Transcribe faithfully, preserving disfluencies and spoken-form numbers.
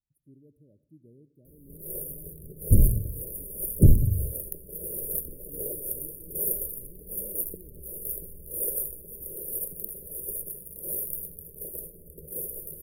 પુરવઠો અટકી ગયો ત્યારે